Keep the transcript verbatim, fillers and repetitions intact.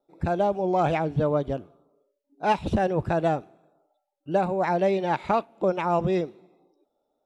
كلام الله عز وجل أحسن كلام، له علينا حق عظيم